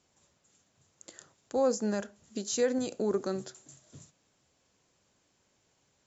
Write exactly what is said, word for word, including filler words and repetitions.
познер вечерний ургант